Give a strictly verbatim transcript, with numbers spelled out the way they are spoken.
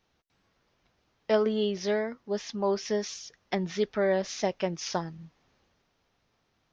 Eliezer was Moses and Zipporah's second son.